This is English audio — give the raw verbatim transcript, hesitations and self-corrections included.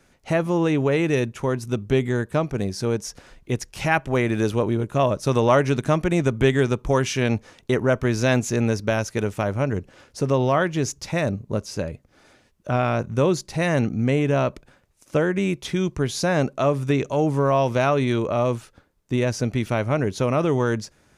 heavily weighted towards the bigger companies. So it's it's cap weighted is what we would call it. So the larger the company, the bigger the portion it represents in this basket of five hundred. So the largest ten, let's say, uh, those ten made up thirty-two percent of the overall value of the S and P five hundred. So in other words,